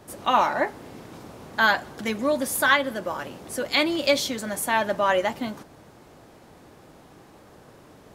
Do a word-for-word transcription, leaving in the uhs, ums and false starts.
are, uh, they rule the side of the body. So any issues on the side of the body, that can include